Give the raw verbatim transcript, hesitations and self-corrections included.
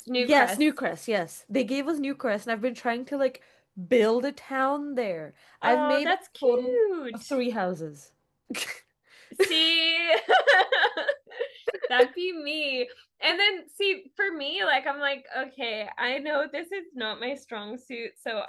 Newcrest. Yes, Newcrest, yes. They gave us Newcrest, and I've been trying to like build a town there. I've oh, made that's cute. Three houses. See? That'd be me. And then see, for me, like, I'm like, okay, I know this is not my strong suit, so